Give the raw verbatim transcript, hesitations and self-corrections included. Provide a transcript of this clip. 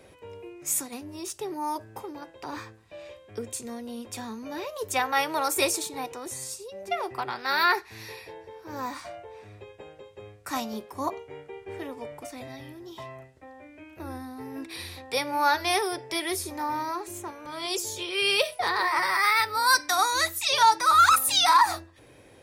それにしても困った。うちのお兄ちゃん毎日甘いもの摂取しないと死んじゃうからな。はあ、買いに行こう。フルボッコされないように。うーん、でも雨降ってるしな。寒いし。ああ、もうどうしようどうしよう。